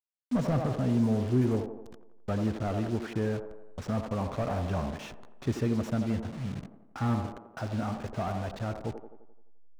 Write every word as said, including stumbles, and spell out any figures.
مثلا فرض یه موضوعی رو ولی یه تغییر گفت که مثلا فلان کار انجام بشه. کسی اگه مثلا به امر از این امر اطاعت نکرد، خب